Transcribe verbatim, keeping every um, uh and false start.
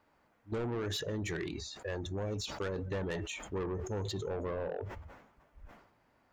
Numerous injuries and widespread damage were reported overall.